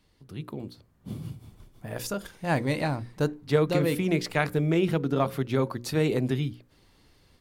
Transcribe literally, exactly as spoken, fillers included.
drie komt. Heftig. Ja, ik weet, ja. Dat, Joaquin Phoenix ik... krijgt een mega bedrag voor Joker twee en drie.